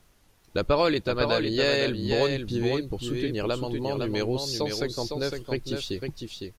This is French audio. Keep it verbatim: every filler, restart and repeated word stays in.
La parole est à Madame Yaël Braun-Pivet, pour soutenir l'amendement numéro cent cinquante-neuf rectifié.